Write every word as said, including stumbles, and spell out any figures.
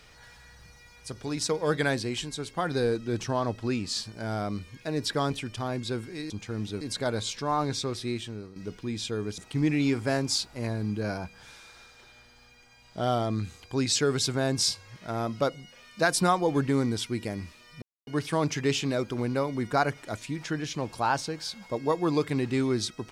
It's a police organization, so it's part of the, the Toronto Police. Um, and it's gone through times of, in terms of, it's got a strong association with the police service, community events and uh, um, police service events. Um, but that's not what we're doing this weekend. We're throwing tradition out the window. We've got a, a few traditional classics, but what we're looking to do is we're